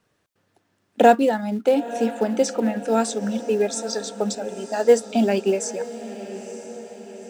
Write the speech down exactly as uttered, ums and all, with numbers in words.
Rápidamente, Cifuentes comenzó a asumir diversas responsabilidades en la Iglesia.